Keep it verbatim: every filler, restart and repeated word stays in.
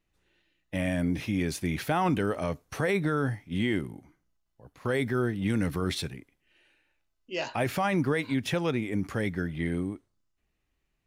and he is the founder of PragerU, or Prager University. Yeah. I find great utility in PragerU